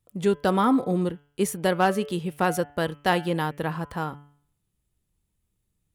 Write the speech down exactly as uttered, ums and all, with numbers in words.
جو تمام عمر اس دروازے کی حفاظت پر تعینات رہا تھا۔